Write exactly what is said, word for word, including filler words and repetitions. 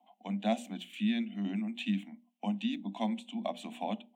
Und das mit vielen Höhen und Tiefen. Und die bekommst du ab sofort